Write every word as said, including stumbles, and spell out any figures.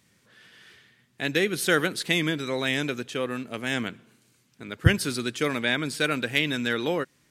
And David's servants came into the land of the children of Ammon. And the princes of the children of Ammon said unto Hanun their lord,